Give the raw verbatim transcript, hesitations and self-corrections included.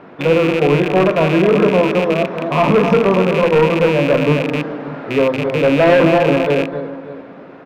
കോഴിക്കോട് നല്ലൂരിൽ നോക്കുന്ന ആവശ്യത്തോടെ നിങ്ങൾ പോകുന്നത് ഞാൻ കണ്ടു. ഈ അവസരത്തിൽ എല്ലാവരും